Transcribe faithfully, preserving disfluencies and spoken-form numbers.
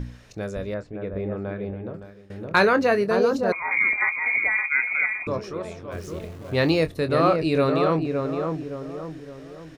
نظریت میگه بین النهرین اینا. الان جدیدا یک یعنی ابتدا ایرانیان ایرانیان